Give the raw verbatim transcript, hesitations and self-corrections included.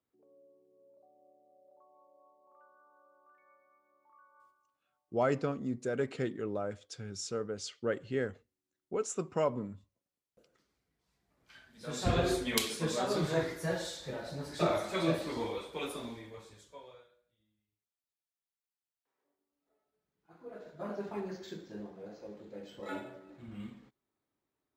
Why don't you dedicate your life to his service right here? What's the problem? Słyszałem, słyszałem, że chcesz grać na skrzypcu. Tak, chciałbym spróbować. Polecono mi właśnie szkołę. Akurat bardzo fajne skrzypce nowe są tutaj w szkole. Mhm.